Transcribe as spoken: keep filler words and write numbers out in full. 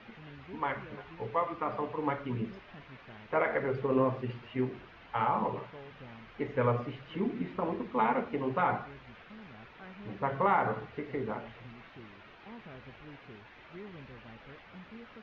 máquina, ou qual a habilitação para o maquinista? Será que a pessoa não assistiu a aula? Porque se ela assistiu, isso está muito claro aqui, não está? Não está claro? O que vocês acham?